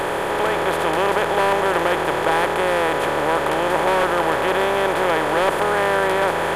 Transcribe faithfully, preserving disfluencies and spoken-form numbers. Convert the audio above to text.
Wait just a little bit longer to make the back edge work a little harder. We're getting into a rougher area.